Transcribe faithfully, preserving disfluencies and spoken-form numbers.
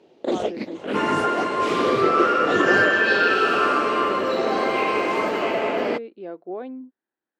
И огонь.